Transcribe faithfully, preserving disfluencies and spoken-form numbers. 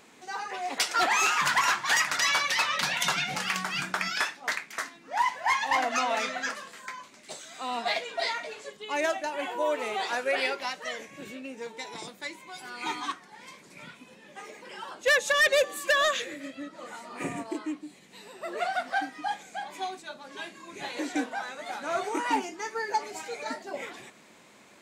Oh my. Oh. I hope that recorded. I really hope that did, because you need to get that on Facebook. Oh. Just shining star! I told you I've got no coordination. No way! It never understood that talk.